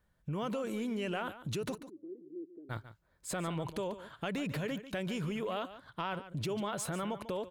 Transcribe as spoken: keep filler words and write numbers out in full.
ᱱᱚᱣᱟ ᱫᱚ ᱤᱧ ᱧᱮᱞᱟ ᱡᱚᱛᱚ ᱥᱟᱱᱟᱢ ᱚᱠᱛᱚ ᱟᱹᱰᱤ ᱜᱷᱟᱹᱲᱤᱡ ᱛᱟᱸᱜᱤ ᱦᱩᱭᱩᱜᱼᱟ ᱟᱨ ᱡᱚᱢᱟᱜ ᱥᱟᱱᱟᱢ ᱚᱠᱛᱚ